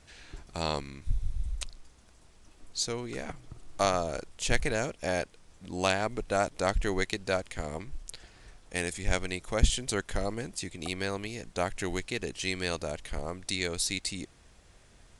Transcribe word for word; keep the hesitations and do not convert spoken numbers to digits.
Um, so yeah, uh, check it out at lab dot d r wicked dot com. And if you have any questions or comments, you can email me at d r wicked at gmail dot com, D O C T